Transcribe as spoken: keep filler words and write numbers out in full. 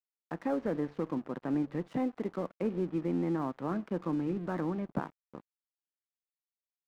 A causa del suo comportamento eccentrico, egli divenne noto anche come il barone pazzo.